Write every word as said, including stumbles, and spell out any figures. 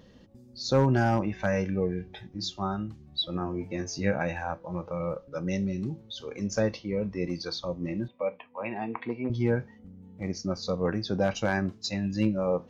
So now if I load this one, so now you can see here I have another the main menu. So inside here there is a sub menus, but when I'm clicking here it is not subverting, so that's why I'm changing a